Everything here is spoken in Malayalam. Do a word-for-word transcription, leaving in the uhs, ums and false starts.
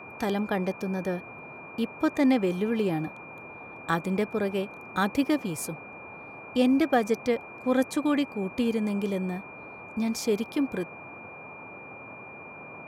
സ്ഥലം കണ്ടെത്തുന്നത് ഇപ്പൊ തന്നെ വെല്ലുവിളിയാണ്, അതിൻ്റെ പുറകെ അധിക ഫീസും. എന്റെ ബജറ്റ് കുറച്ചുകൂടി കൂട്ടിയിരുന്നെങ്കിലെന്ന് ഞാൻ ശരിക്കും പ്ര